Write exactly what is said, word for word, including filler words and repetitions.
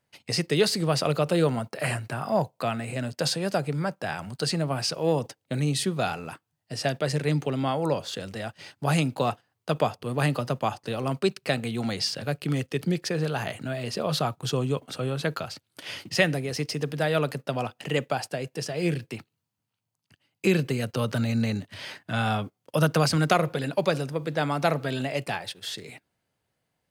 Ja sitten jossakin vaiheessa alkaa tajuamaan, että eihän tämä olekaan niin hieno. Tässä on jotakin mätää, mutta siinä vaiheessa oot jo niin syvällä, että sä et pääse rimpuilemaan ulos sieltä ja vahinkoa tapahtuu ja vahinkoa tapahtuu ja ollaan pitkäänkin jumissa ja kaikki miettii, että miksei se lähde. No ei se osaa, kun se on jo, se on jo sekas. Ja sen takia sitten siitä pitää jollakin tavalla repästä itsensä irti. Irti ja tuota niin, niin äh, otettava semmoinen tarpeellinen, opeteltava pitämään tarpeellinen etäisyys siihen.